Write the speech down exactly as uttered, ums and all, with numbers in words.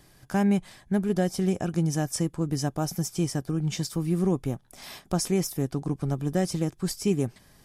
наблюдателей Организации по безопасности и сотрудничеству в Европе. Впоследствии эту группу наблюдателей отпустили.